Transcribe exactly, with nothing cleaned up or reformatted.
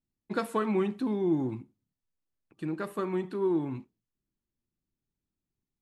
nunca foi muito, que nunca foi muito